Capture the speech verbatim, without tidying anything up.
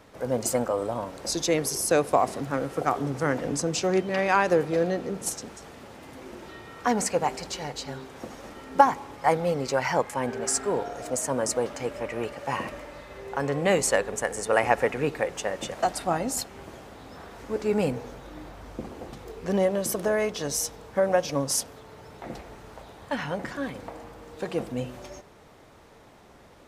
remained single long. Sir James is so far from having forgotten the Vernons. I'm sure he'd marry either of you in an instant. I must go back to Churchill. But I may need your help finding a school if Miss Summers were to take Frederica back. Under no circumstances will I have Frederica at Churchill. That's wise. What do you mean? The nearness of their ages, her and Reginald's. Oh, how unkind. Forgive me.